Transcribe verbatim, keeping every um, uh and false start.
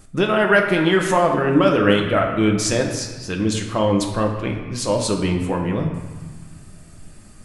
"Then I reckon your father and mother ain't got good sense," said Mister Collins promptly, this also being formula.